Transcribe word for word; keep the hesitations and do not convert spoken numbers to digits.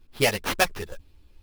He had expected it.